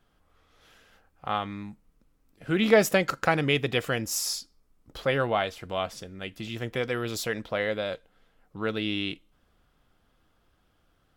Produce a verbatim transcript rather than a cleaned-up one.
Um, who do you guys think kind of made the difference player-wise for Boston? Like, did you think that there was a certain player that really